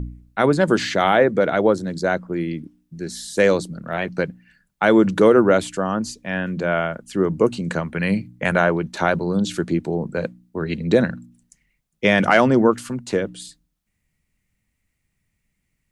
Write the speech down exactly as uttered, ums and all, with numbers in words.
I was never shy, but I wasn't exactly this salesman, right? But I would go to restaurants and uh, through a booking company, and I would tie balloons for people that were eating dinner. And I only worked from tips.